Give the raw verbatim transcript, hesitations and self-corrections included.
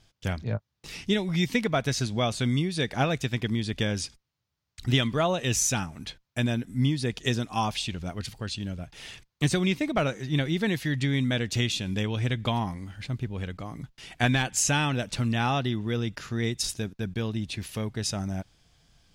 Yeah. Yeah. You know, you think about this as well. So music, I like to think of music as the umbrella is sound, and then music is an offshoot of that, which of course you know that. And so when you think about it, you know, even if you're doing meditation, they will hit a gong, or some people hit a gong. And that sound, that tonality really creates the, the ability to focus on that